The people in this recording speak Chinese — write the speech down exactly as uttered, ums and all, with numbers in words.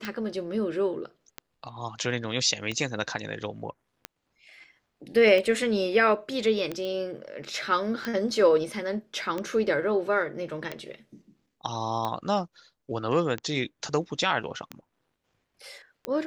它根本就没有肉了。哦，就是那种用显微镜才能看见的肉末。对，就是你要闭着眼睛呃尝很久，你才能尝出一点肉味儿那种感觉。啊，那我能问问这它的物价是多少吗？我